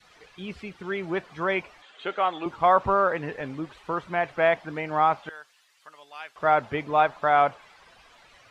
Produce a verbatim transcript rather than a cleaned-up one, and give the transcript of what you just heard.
E C three with Drake took on Luke Harper, and, and Luke's first match back to the main roster in front of a live crowd, big live crowd.